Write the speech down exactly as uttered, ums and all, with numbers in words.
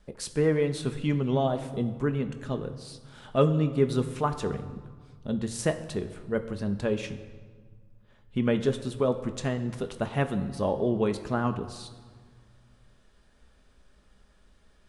Experience of human life in brilliant colours only gives a flattering and deceptive representation. He may just as well pretend that the heavens are always cloudless.